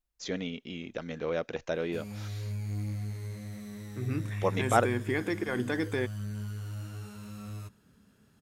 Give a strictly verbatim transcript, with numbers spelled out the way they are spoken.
y, y también le voy a prestar oído. Ujú. Por mi parte, Este, fíjate que ahorita que te,